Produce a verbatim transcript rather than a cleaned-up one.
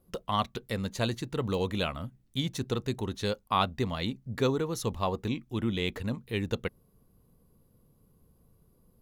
'Depth art' എന്ന ചലച്ചിത്ര ബ്ലോഗിലാണ് ഈ ചിത്രത്തെക്കുറിച്ച് ആദ്യമായി ഗൗരവസ്വഭാവത്തിൽ ഒരു ലേഖനം എഴുതപ്പെട്ടത്.